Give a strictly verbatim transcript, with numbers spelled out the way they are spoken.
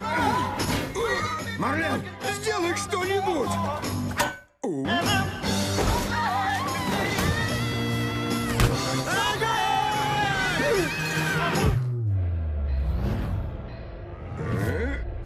Марлен, сделай что-нибудь!